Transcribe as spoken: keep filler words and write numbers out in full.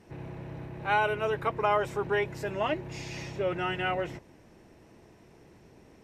Add another couple hours for breaks and lunch, so nine hours